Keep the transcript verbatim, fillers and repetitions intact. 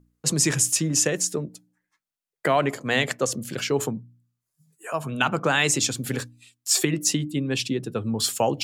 dass man sich ein Ziel setzt und gar nicht merkt, dass man vielleicht schon vom, ja, vom Nebengleis ist, dass man vielleicht zu viel Zeit investiert hat, dass man es falsch